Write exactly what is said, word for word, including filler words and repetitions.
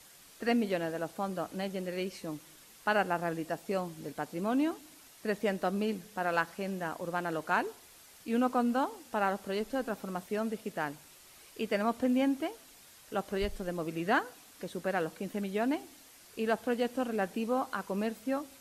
tres millones de los fondos Next Generation para la rehabilitación del patrimonio, trescientos mil para la agenda urbana local y uno coma dos para los proyectos de transformación digital. Y tenemos pendientes los proyectos de movilidad, que superan los quince millones, y los proyectos relativos a comercio